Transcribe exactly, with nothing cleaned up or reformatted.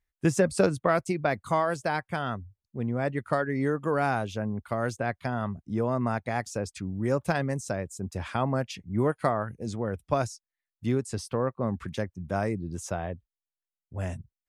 This episode is brought to you by Cars dot com. When you add your car to your garage on Cars dot com, you'll unlock access to real-time insights into how much your car is worth. Plus, view its historical and projected value to decide when